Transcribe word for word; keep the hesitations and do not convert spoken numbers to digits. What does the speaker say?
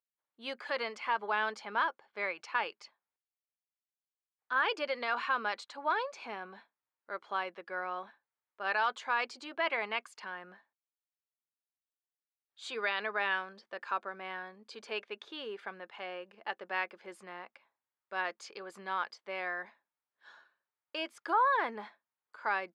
You couldn't have wound him up very tight. I didn't know how much to wind him, replied the girl, but I'll try to do better next time. She ran around the copper man to take the key from the peg at the back of his neck, but it was not there. It's gone, cried